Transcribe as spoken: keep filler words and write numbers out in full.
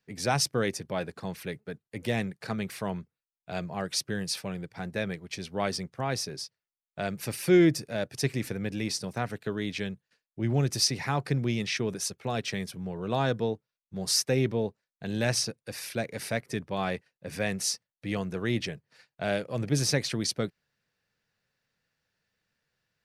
exasperated by the conflict, but again, coming from um, our experience following the pandemic, which is rising prices. Um, for food, uh, particularly for the Middle East, North Africa region, we wanted to see how can we ensure that supply chains were more reliable, more stable, and less effect- affected by events beyond the region. Uh, on the Business Extra, we spoke